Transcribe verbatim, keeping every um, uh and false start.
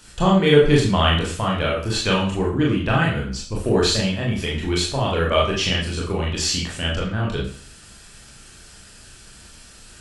Tom made up his mind to find out if the stones were really diamonds before saying anything to his father about the chances of going to seek Phantom Mountain.